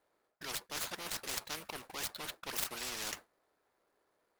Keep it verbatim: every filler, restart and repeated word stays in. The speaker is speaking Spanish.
Los pájaros están compuestos por su líder.